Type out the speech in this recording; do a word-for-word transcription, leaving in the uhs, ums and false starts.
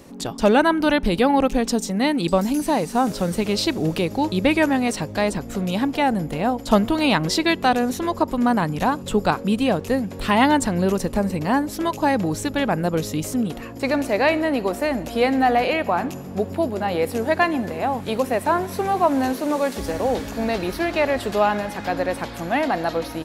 전라남도를 배경으로 펼쳐지는 이번 행사에선 전세계 십오 개국 이백여 명의 작가의 작품이 함께하는데요. 전통의 양식을 따른 수묵화뿐만 아니라 조각, 미디어 등 다양한 장르로 재탄생한 수묵화의 모습을 만나볼 수 있습니다. 지금 제가 있는 이곳은 비엔날레 일 관 목포문화예술회관인데요. 이곳에선 수묵 없는 수묵을 주제로 국내 미술계를 주도하는 작가들의 작품을 만나볼 수 있습니다.